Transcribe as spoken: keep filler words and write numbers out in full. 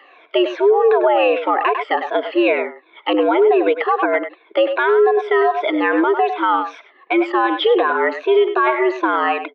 They swooned away for excess of fear, and when they recovered, they found themselves in their mother's house and saw Judar seated by her side.